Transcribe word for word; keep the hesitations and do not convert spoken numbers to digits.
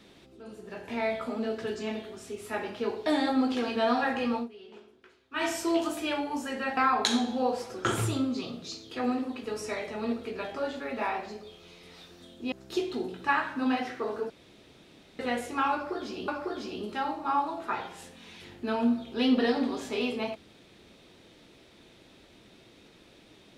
Vamos hidratar com o Neutrogena, que vocês sabem que eu amo, que eu ainda não larguei mão dele. Mas Su, você usa hidratal no rosto? Sim, gente, que é o único que deu certo, é o único que hidratou de verdade. E que tudo, tá? Meu médico falou que eu tivesse mal, eu podia, eu podia, então mal não faz. Não, lembrando vocês, né?